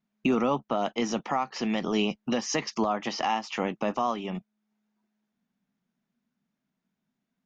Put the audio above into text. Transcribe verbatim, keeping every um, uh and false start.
Europa is approximately the sixth largest asteroid by volume.